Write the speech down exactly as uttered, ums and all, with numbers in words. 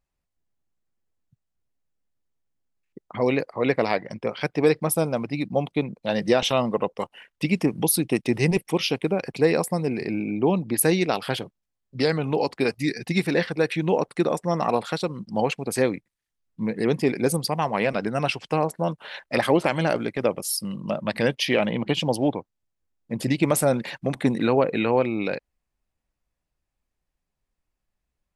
هقول هقول لك على حاجه. انت خدت بالك مثلا لما تيجي ممكن يعني دي عشان انا جربتها، تيجي تبصي ت- تدهني بفرشه كده تلاقي اصلا ال- اللون بيسيل على الخشب، بيعمل نقط كده، تي- تيجي في الاخر تلاقي في نقط كده اصلا على الخشب ما هوش متساوي. م- يا بنتي لازم صنعه معينه، لان انا شفتها اصلا. انا حاولت اعملها قبل كده بس ما ما كانتش يعني ايه، ما كانتش مظبوطه. انت ليكي مثلا ممكن اللي هو اللي هو